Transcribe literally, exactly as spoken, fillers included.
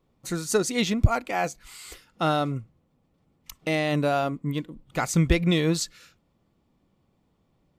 Association podcast. Um, and um, you know, got some big news.